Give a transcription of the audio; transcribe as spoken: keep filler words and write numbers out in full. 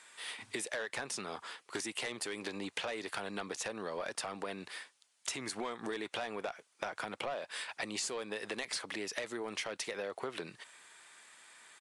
is Eric Cantona, because he came to England and he played a kind of number ten role at a time when teams weren't really playing with that, that kind of player. And you saw in the, the next couple of years, everyone tried to get their equivalent.